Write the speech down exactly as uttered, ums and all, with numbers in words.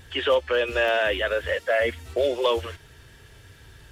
op en uh, ja, dat is, hij heeft ongelooflijk